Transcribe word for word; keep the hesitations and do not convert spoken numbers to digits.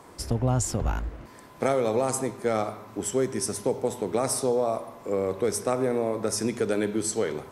sto glasova. Pravila vlasnika usvojiti sa sto posto glasova, to je stavljeno da se nikada ne bi usvojila.